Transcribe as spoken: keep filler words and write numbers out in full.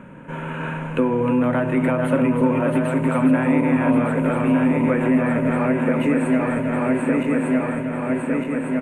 तो नवरात्रि का आप सभी को हार्दिक शुभकामनाएं और अभी बजे आठ बजे